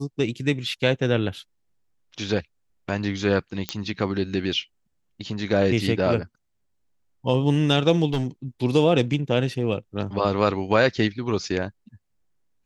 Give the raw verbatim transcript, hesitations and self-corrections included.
haksızlıkla ikide bir şikayet ederler. Güzel. Bence güzel yaptın. İkinci kabul edilebilir. İkinci gayet iyiydi Teşekkürler. abi. Abi bunu nereden buldum? Burada var ya bin tane şey var. Ha. Var var, bu baya keyifli burası ya.